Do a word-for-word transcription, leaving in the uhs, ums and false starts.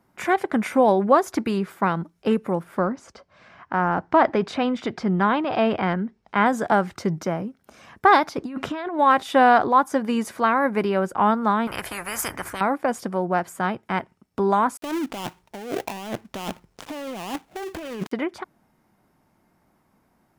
Traffic control was to be from April first, uh, but they changed it to nine a.m. as of today. But you can watch uh, lots of these flower videos online if you visit the Flower Festival website at blossom dot o r dot k r homepage.